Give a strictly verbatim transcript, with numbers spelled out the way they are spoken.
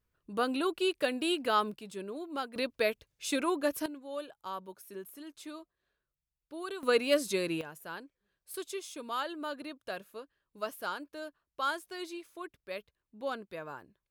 Bungalow کی کنڈی گامٕکۍ جنوب مغرب پٮ۪ٹھ شروع گژھَن وول آبُک سلسلہٕ چھُ پوٗرٕ ؤرۍ یَس جٲری آسان، سُہ چھُ شمال مغرب طرفہٕ وسان تہٕ پانٛژتٲجی فٹ پٮ۪ٹھ بۄن پٮ۪وان۔